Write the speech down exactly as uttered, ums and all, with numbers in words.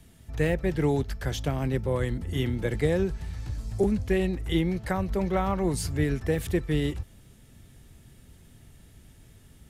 Der bedroht Kastanienbäume im Bergell und den im Kanton Glarus will die F D P